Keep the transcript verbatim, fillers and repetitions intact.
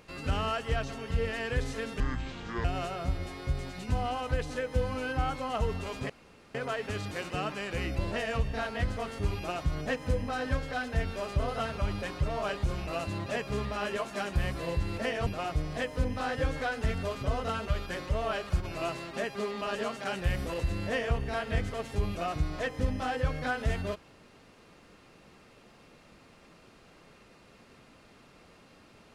Dalle as mulleres en bella, móvese dun lado a outro que vai de esquerda a dereito. E o caneco zumba, e zumba e o caneco, toda noite entrou e zumba, e zumba e o caneco, e omba, e zumba e o caneco, toda noite entrou e zumba, e zumba e o caneco, e o caneco zumba, e zumba e o caneco.